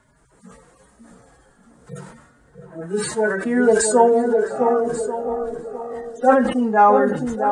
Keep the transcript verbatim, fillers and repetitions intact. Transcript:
And this sweater here, that's sold, sold, sold, seventeen dollars.